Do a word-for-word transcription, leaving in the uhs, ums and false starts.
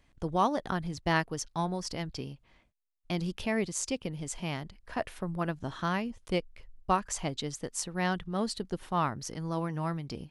The wallet on his back was almost empty, and he carried a stick in his hand, cut from one of the high, thick box hedges that surround most of the farms in Lower Normandy.